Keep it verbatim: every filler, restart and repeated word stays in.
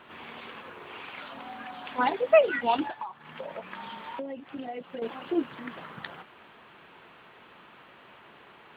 Why did they want off? Like, you know, it's like,